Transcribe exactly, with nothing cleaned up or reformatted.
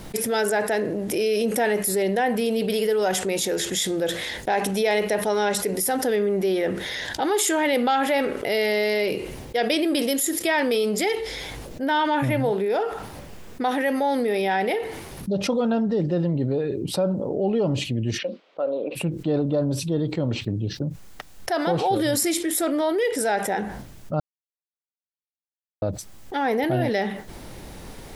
İhtimal zaten internet üzerinden dini bilgilere ulaşmaya çalışmışımdır. Belki Diyanet'ten falan araştırdıysam tam emin değilim. Ama şu hani mahrem e, ya benim bildiğim süt gelmeyince namahrem oluyor. Mahrem olmuyor yani. Da çok önemli değil dediğim gibi. Sen oluyormuş gibi düşün. Hani süt gel- gelmesi gerekiyormuş gibi düşün. Tamam Hoş oluyorsa verin. Hiçbir sorun olmuyor ki zaten. Evet. Aynen hani, öyle.